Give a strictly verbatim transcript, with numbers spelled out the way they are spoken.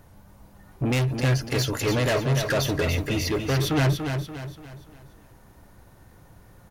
mientras que su quimera busca su beneficio personal.